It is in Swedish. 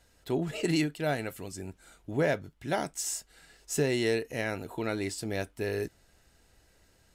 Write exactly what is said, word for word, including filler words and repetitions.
tog ner i Ukraina från sin webbplats, säger en journalist som heter